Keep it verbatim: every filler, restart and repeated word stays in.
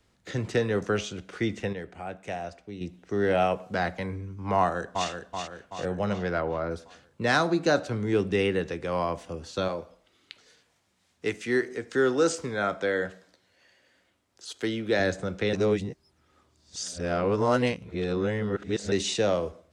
Contender versus Pretender podcast we threw out back in March, March, March or whenever that was. Now we got some real data to go off of. So if you're if you're listening out there, it's for you guys to pay those. So we're learning, we're learning this show.